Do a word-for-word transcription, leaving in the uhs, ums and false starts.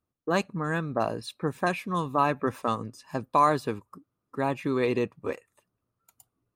Like marimbas, professional vibraphones have bars of graduated width.